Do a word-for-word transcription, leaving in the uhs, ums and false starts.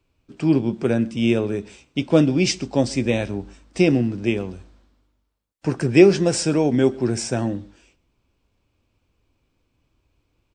turbo perante ele, e quando isto considero, temo-me dele. Porque Deus macerou o meu coração